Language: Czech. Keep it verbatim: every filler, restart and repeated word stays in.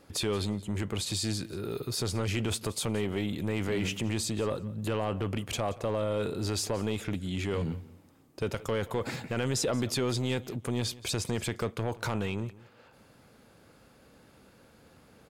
ambiciozní tím, že prostě si se snaží dostat co nejvej, nejvejš, tím, že si dělá, dělá dobrý přátelé ze slavných lidí, že jo. Hmm. To je takové jako, já nevím, jestli ambiciozní je úplně přesný překlad toho cunning.